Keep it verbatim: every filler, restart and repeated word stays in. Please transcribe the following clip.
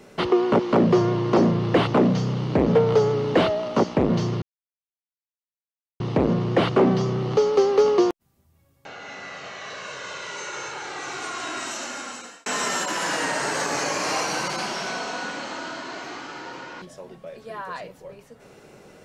Insulted by a yeah, it's basically